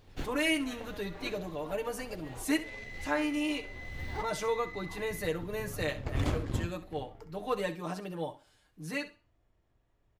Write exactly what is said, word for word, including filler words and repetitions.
トレーニングと言っていいかどうか分かりませんけども、絶対に、まあ、小学校いちねん生、ろくねん生、中学校どこで野球を始めても絶